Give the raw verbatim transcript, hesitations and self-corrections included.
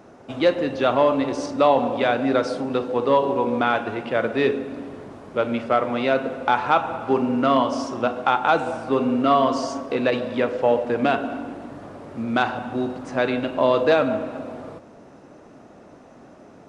جهان اسلام یعنی رسول خدا او رو مدح کرده و میفرماید احب الناس و اعز الناس الی فاطمه، محبوب ترین آدم